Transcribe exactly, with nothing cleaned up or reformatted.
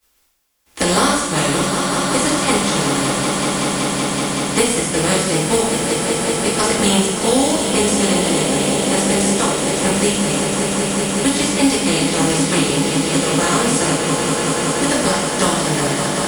The last note is a tension note. This is the most important because it means all insulin has been stopped completely, which is indicated on the screen in a round circle with a black dot in the middle.